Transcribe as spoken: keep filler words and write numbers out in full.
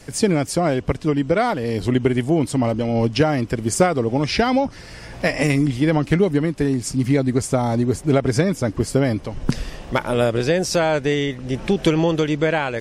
Sezione nazionale del Partito Liberale, su Liberi tivù, insomma, l'abbiamo già intervistato, lo conosciamo, e, e gli chiediamo anche lui ovviamente il significato di questa, di questa, della presenza in questo evento. Ma la presenza di, di tutto il mondo liberale